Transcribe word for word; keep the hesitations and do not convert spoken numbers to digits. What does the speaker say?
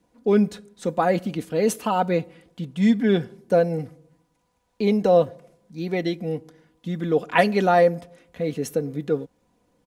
und sobald ich die gefräst habe, die Dübel dann in der jeweiligen Dübelloch eingeleimt, kann ich es dann wieder